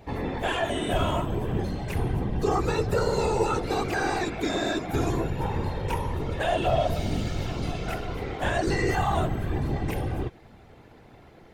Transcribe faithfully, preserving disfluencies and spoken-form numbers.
Come and do what the man can do. Hello, Elliot.